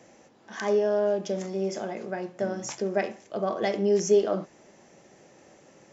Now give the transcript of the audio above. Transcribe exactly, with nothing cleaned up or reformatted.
hire journalist or like writers to write about like music or